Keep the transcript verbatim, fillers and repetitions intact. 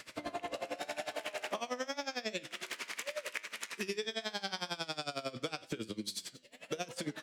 All right. Yeah, baptisms. That's incredible.